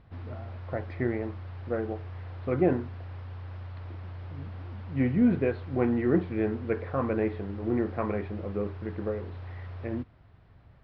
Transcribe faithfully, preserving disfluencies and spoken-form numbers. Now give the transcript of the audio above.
uh, criterion variable. So again, you use this when you're interested in the combination, the linear combination of those predictor variables. And